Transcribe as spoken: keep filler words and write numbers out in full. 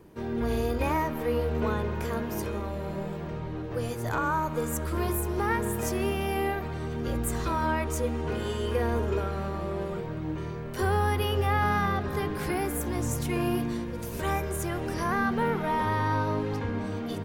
When everyone comes home with all this Christmas cheer, it's hard to be alone, putting up the Christmas tree with friends who come around.